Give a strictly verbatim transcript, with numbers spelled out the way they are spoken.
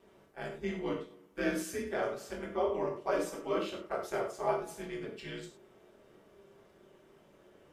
and he would then seek out a synagogue or a place of worship, perhaps outside the city that Jews